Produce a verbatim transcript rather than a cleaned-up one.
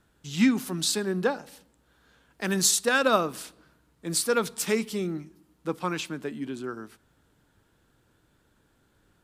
you from sin and death. And instead of, instead of taking the punishment that you deserve,